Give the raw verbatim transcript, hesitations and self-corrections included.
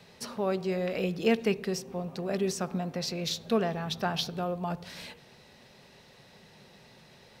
Hogy egy értékközpontú, erőszakmentes és toleráns társadalmat